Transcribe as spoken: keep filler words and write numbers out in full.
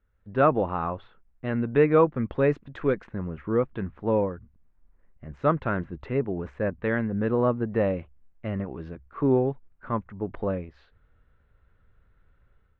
double house, and the big open place betwixt them was roofed and floored, and sometimes the table was set there in the middle of the day, and it was a cool, comfortable place.